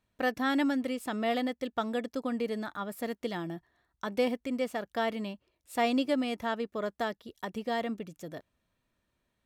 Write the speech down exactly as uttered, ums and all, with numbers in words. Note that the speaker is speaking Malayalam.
പ്രധാനമന്ത്രി സമ്മേളനത്തിൽ പങ്കെടുത്തുകൊണ്ടിരുന്ന അവസരത്തിലാണ് അദ്ദേഹത്തിൻറെ സർക്കാരിനെ സൈനികമേധാവി പുറത്താക്കി അധികാരം പിടിച്ചത്